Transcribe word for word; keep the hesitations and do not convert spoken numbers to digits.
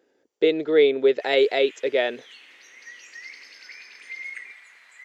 Bin Green with A eight again.